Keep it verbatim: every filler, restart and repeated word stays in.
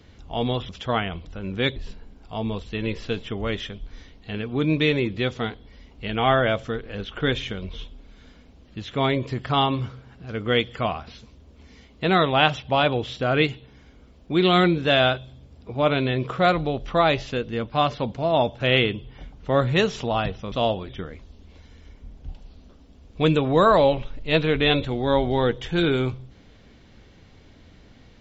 almost triumph and victory almost any situation. And it wouldn't be any different in our effort as Christians. It's going to come at a great cost. In our last Bible study, we learned that what an incredible price that the Apostle Paul paid for his life of soldiery. When the world entered into World War Two,